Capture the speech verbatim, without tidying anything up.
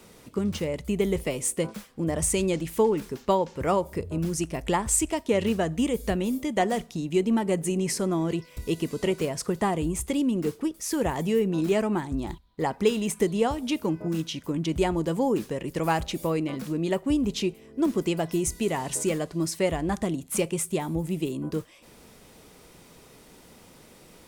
i concerti delle feste, una rassegna di folk, pop, rock e musica classica che arriva direttamente dall'archivio di magazzini sonori e che potrete ascoltare in streaming qui su Radio Emilia Romagna. La playlist di oggi, con cui ci congediamo da voi per ritrovarci poi nel duemilaquindici, non poteva che ispirarsi all'atmosfera natalizia che stiamo vivendo.